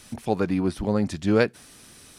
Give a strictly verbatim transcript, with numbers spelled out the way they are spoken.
thankful that he was willing to do it.